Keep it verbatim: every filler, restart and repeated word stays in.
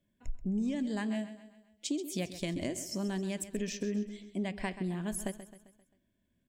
nierenlange Jeansjäckchen ist, sondern jetzt bitteschön in der kalten Jahreszeit